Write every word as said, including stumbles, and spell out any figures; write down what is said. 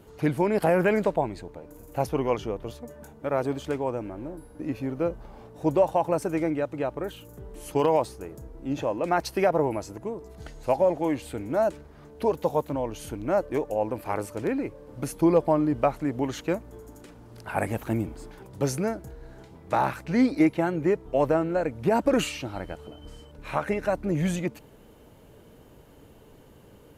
Telefonni qayerdaligini topolmaysiz u paytda. Tasvirga olishga o'tirsa, men radioda ishlagan odamman-da. Efirda Xudo xohlasa degan gapni gapirish so'roq ostida edi. Inshaalloh masjidda gapirib bo'lmasdi-ku. Soqol qo'yish sunnat, to'rtta xotin olish sunnat. Yo'q, oldin farz qilaylik. Biz to'laqonli, baxtli bo'lishga harakat qilmaymiz. Bizni baxtli ekan deb odamlar gapirish uchun harakat qilamiz. Haqiqatni yuziga